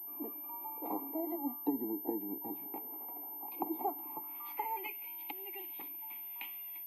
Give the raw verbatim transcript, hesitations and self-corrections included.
大丈夫大丈夫大丈夫大丈夫。人人呼んで人呼んでくれ。